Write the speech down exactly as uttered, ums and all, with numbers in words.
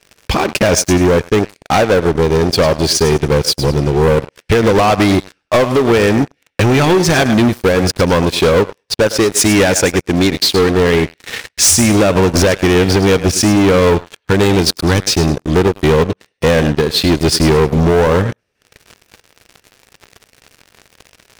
podcast studio I think I've ever been in, so I'll just say the best one in the world. Here in the lobby of the Wynn, and we always have new friends come on the show, especially at C E S. I get to meet extraordinary C-level executives, and we have the C E O. Her name is Gretchen Littlefield, and she is the C E O of More.